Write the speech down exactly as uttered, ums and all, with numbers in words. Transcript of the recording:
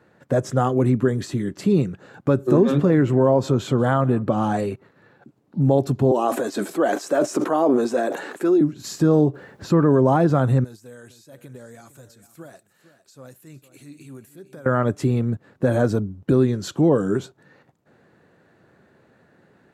That's not what he brings to your team. But those mm-hmm. players were also surrounded by multiple offensive threats. That's the problem, is that Philly still sort of relies on him as their secondary offensive threat. So I think he, he would fit better on a team that has a billion scorers.